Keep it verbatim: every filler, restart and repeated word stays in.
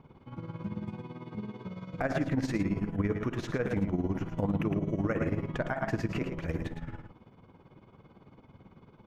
As you can see, we have put a skirting board on the door already to act as a kick plate.